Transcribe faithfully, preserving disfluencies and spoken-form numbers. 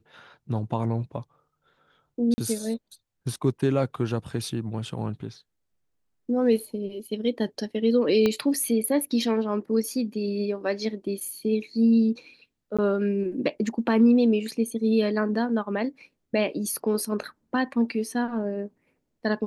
N'en parlons pas. Oui, C'est c'est ce vrai. c'est ce côté-là que j'apprécie, moi, sur One Piece. Non, mais c'est c'est vrai, t'as tout à fait raison. Et je trouve que c'est ça ce qui change un peu aussi des, on va dire, des séries, euh, ben, du coup pas animées, mais juste les séries euh, lambda, normales. Ben, ils se concentrent pas tant que ça euh, dans la